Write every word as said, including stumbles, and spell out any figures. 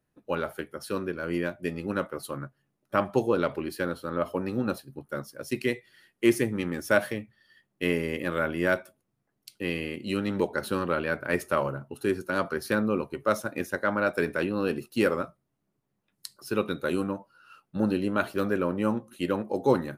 o la afectación de la vida de ninguna persona, tampoco de la Policía Nacional bajo ninguna circunstancia. Así que ese es mi mensaje eh, en realidad eh, y una invocación en realidad a esta hora. Ustedes están apreciando lo que pasa en esa cámara treinta y uno de la izquierda, cero treinta y uno, Mundo y Lima, Jirón de la Unión, Jirón Ocoña.